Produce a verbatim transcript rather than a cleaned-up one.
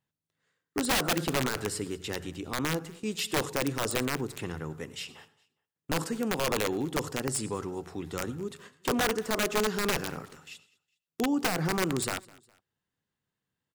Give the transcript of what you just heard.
روز اولی که به مدرسه جدیدی آمد، هیچ دختری حاضر نبود کنار او بنشیند. نقطه مقابل او دختر زیبارو و پولداری بود که مورد توجه همه قرار داشت. او در همان روز